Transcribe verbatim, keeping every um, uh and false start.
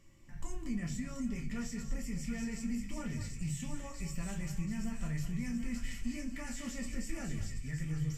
Combinación de clases presenciales y virtuales, y solo estará destinada para estudiantes y en casos especiales, ya que los